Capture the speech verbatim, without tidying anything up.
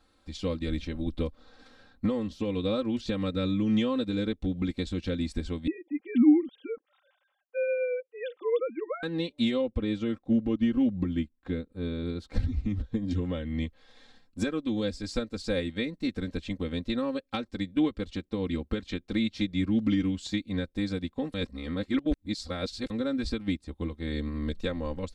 I soldi ha ricevuto non solo dalla Russia, ma dall'Unione delle Repubbliche Socialiste Sovietiche, l'U R S S. Eh, e ancora Giovanni, io ho preso il cubo di Rublik, eh, scrive Giovanni. zero due sessantasei venti trentacinque ventinove, altri due percettori o percettrici di rubli russi in attesa di conferma. Un grande servizio quello che mettiamo a vostra